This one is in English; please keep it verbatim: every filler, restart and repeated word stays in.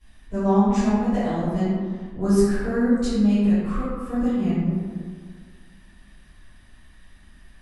The long trunk of the elephant was curved to make a crook for the handle.